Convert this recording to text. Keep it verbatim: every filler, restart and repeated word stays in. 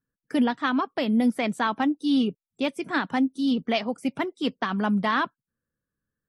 ขึ้นราคามาเป็น หนึ่งแสนยี่สิบพัน กีบ เจ็ดสิบห้าพัน กีบและหกสิบพัน กีบตามลำดับ